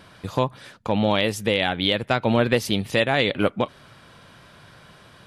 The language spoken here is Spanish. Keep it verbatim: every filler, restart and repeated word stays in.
hijo, cómo es de abierta, cómo es de sincera y lo, bueno,